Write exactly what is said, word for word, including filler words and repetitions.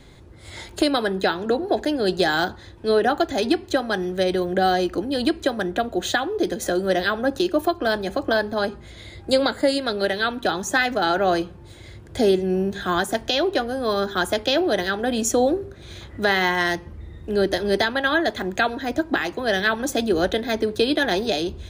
Khi mà mình chọn đúng một cái người vợ, người đó có thể giúp cho mình về đường đời cũng như giúp cho mình trong cuộc sống, thì thực sự người đàn ông đó chỉ có phất lên và phất lên thôi. Nhưng mà khi mà người đàn ông chọn sai vợ rồi thì họ sẽ kéo cho cái người họ sẽ kéo người đàn ông đó đi xuống. Và người ta người ta mới nói là thành công hay thất bại của người đàn ông nó sẽ dựa trên hai tiêu chí đó là như vậy.